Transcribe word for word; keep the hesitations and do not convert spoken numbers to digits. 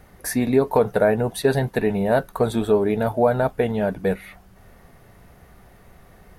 Exilio contrae nupcias en Trinidad con su sobrina Juana Peñalver.